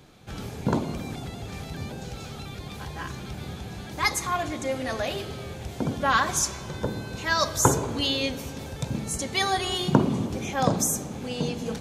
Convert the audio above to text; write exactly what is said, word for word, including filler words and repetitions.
Like that. That's harder to do in a leap, but helps with stability, it helps with your